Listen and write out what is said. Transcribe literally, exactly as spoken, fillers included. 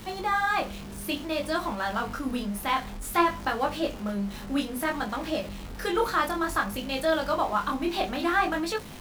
ไม่ได้ซิกเนเจอร์ของร้านเราคือวิงแซบแซบแปลว่าเผ็ดมึงวิงแซบมันต้องเผ็ดคือลูกค้าจะมาสั่งซิกเนเจอร์แล้วก็บอกว่าเอาไม่เผ็ดไม่ได้มันไม่ใช่